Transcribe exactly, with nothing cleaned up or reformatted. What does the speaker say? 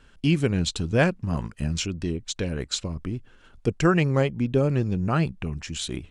"Even as to that, Mum," answered the ecstatic Sloppy, "the turning might be done in the night, don't you see?